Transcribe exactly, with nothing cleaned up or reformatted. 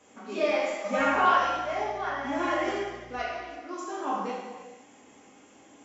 Yes. Oh my god. It's damn what leh. Yeah. Then like no some of them